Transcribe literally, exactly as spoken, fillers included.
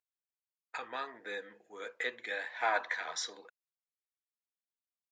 Among them were Edgar Hardcastle